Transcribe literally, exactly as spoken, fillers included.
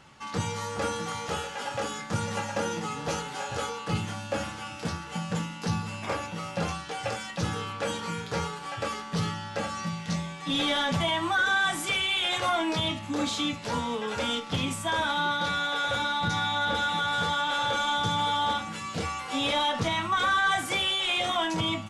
याद माज़ीरों में खुशी पूरी किसा याद माज़ीरों में